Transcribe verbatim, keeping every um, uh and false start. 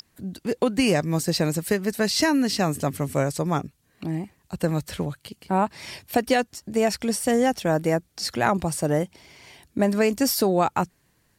Och det måste jag känna, för vet du vad jag känner känslan från förra sommaren? Nej. Att den var tråkig. Ja, för att jag, det jag skulle säga tror jag det är att du skulle anpassa dig. Men det var inte så att